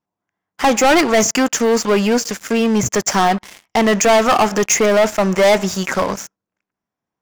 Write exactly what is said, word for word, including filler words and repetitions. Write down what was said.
Hydraulic rescue tools were used to free Mister Tan and the driver of the trailer from their vehicles.